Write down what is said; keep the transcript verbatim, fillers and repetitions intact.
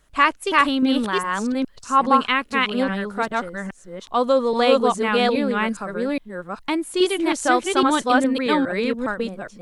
Patsy came in last, hobbling actively on her crutches, although the leg was now nearly recovered, and seated herself somewhat in the rear of the apartment.